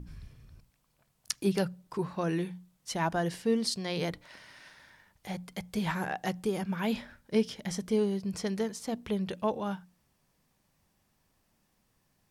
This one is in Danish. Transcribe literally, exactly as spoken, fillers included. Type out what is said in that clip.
ikke at kunne holde til arbejde. Følelsen af, at, at, at, det, har, at det er mig. Ikke? Altså, det er jo en tendens til at blinde over